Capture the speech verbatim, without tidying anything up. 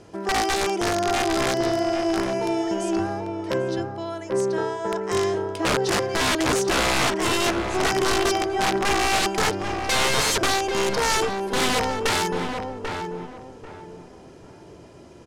fade away. Catch a falling star and catch a falling star and put it in your pocket for a rainy day.